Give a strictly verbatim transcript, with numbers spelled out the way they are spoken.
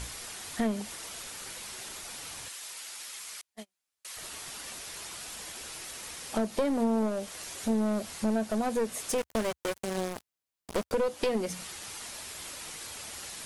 はい。はい。あ、でも、その、まあ、なんかまず土こねて、その、お風呂っていうんです